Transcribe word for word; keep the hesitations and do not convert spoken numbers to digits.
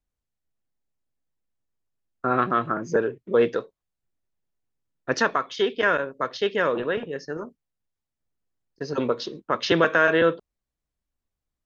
हाँ हाँ हाँ जरूर, वही तो। अच्छा पक्षी क्या, पक्षी क्या होगी भाई ऐसे तो? जैसे तुम पक्षी पक्षी बता रहे हो